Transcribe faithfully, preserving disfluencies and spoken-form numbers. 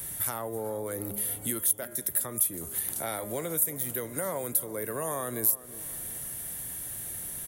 Powell, and you expect it to come to you. Uh, one of the things you don't know until later on is